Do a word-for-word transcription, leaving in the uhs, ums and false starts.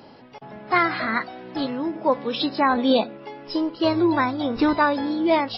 大喊，你如果不是教练，今天录完影就到医院